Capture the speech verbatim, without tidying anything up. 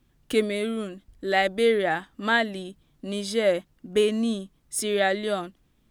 Cameroon, Liberia, Mali, Niger, Benin, Sierra Leone.